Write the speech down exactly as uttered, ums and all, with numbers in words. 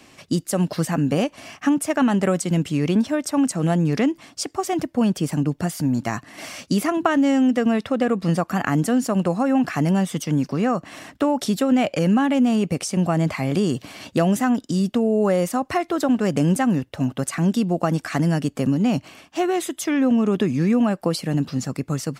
이 점 구삼 배, 항체가 만들어지는 비율인 혈청 전환율은 십 퍼센트포인트 이상 높았습니다. 이상 반응 등을 토대로 분석한 안전성도 허용 가능한 수준이고요. 또 기존의 엠알엔에이 백신과는 달리 영상 이 도에서 팔 도 정도의 냉장 유통 또 장기 보관이 가능하기 때문에 해외 수출용으로도 유용할 것이라는 분석이 벌써